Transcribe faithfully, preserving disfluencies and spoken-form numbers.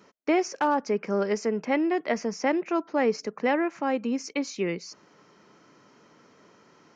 This article is intended as a central place to clarify these issues.